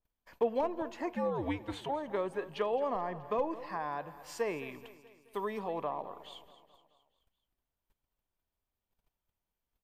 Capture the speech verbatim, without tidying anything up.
But one particular week, the story goes that Joel and I both had saved three whole dollars.